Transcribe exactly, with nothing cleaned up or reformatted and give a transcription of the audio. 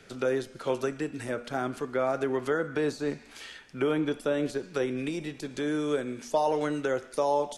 today is because they didn't have time for God. They were very busy doing the things that they needed to do and following their thoughts.